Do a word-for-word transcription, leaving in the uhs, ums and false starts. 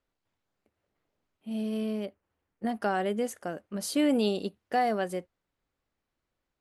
へえ、なんかあれですか、まあ、週にいっかいは絶